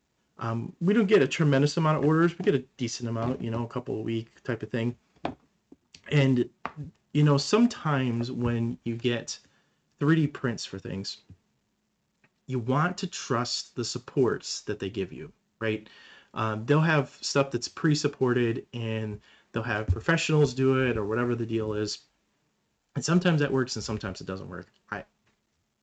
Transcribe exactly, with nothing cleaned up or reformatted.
Um, we don't get a tremendous amount of orders. We get a decent amount, you know, a couple a week type of thing. And, you know, sometimes when you get three D prints for things, you want to trust the supports that they give you, right? Um, they'll have stuff that's pre-supported and they'll have professionals do it or whatever the deal is. And sometimes that works and sometimes it doesn't work. I,